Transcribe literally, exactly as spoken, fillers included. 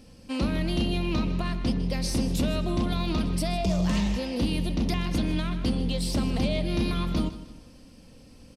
Money in my pocket, got some trouble on my tail. I can hear the dice knocking, guess I'm heading off the